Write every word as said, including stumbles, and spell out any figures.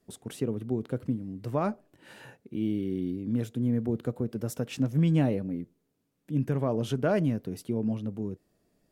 курсировать будет как минимум два, и между ними будет какой-то достаточно вменяемый интервал ожидания, то есть его можно будет